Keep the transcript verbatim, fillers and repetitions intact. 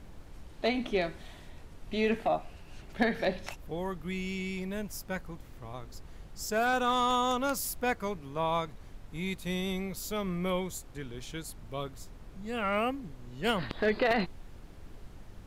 Thank you. Beautiful. Perfect. Four green and speckled frogs sat on a speckled log, eating some most delicious bugs. Yum, yum. Okay.